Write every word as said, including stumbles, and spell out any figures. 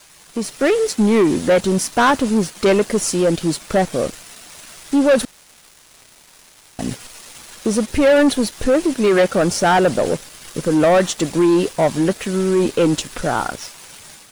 His friends knew that in spite of his delicacy and his prattle, he was his appearance was perfectly reconcilable with a large degree of literary enterprise.